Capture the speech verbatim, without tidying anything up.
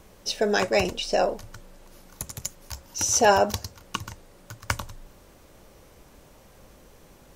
It's from my range. So sub